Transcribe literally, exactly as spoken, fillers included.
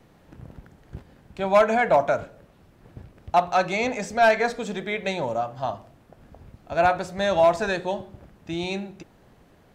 कि वर्ड है डॉटर। अब अगेन इसमें आई गेस कुछ रिपीट नहीं हो रहा। हाँ, अगर आप इसमें गौर से देखो, तीन,